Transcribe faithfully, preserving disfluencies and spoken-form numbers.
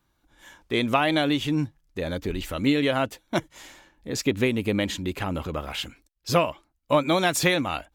Den Weinerlichen, der natürlich Familie hat, es gibt wenige Menschen, die kaum noch überraschen. So, und nun erzähl mal,